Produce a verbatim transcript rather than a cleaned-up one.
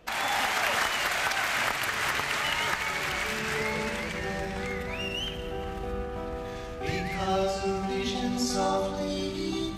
Because a vision softly